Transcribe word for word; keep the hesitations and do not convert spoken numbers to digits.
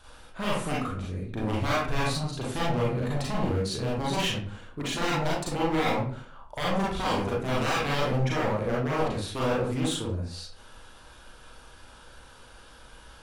How frequently do we have persons defending a continuance in a position which they meant to be wrong on the plea that they thereby enjoy a wider sphere of usefulness?